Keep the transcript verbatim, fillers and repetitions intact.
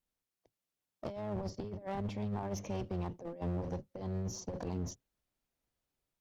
The air was either entering or escaping at the rim with a thin sizzling sound.